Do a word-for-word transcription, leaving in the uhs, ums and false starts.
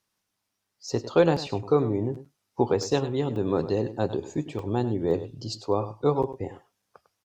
Cette relation commune pourrait servir de modèle à de futurs manuels d'histoire européens.